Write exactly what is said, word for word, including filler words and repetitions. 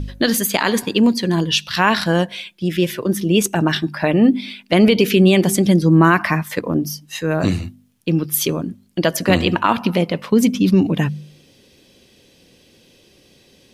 Das ist ja alles eine emotionale Sprache, die wir für uns lesbar machen können, wenn wir definieren, was sind denn so Marker für uns, für mhm. Emotionen. Und dazu gehört mhm. eben auch die Welt der positiven oder